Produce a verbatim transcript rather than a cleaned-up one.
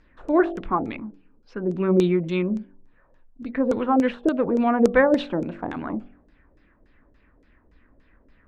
"Forced upon me," said the gloomy Eugene, "because it was understood that we wanted a barrister in the family."